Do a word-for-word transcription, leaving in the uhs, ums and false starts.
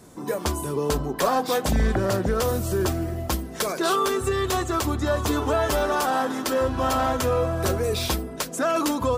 Never mu papa tina Beyonce. Chawizina chakutia chibwele la alibemano. Saguko